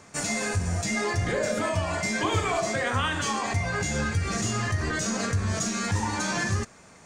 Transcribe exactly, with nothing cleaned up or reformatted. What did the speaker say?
Eso, uno, lejano.